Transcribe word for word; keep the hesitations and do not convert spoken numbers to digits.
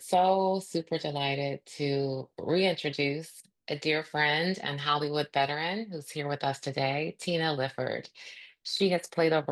So super delighted to reintroduce a dear friend and Hollywood veteran who's here with us today, Tina Lifford. She has played over